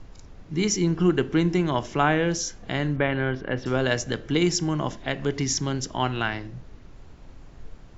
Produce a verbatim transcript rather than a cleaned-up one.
These include the printing of flyers and banners as well as the placement of advertisements online.